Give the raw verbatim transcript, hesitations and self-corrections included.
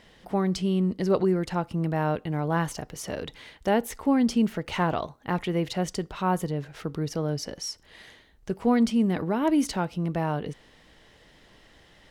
Quarantine is what we were talking about in our last episode. That's quarantine for cattle after they've tested positive for brucellosis. The quarantine that Robbie's talking about is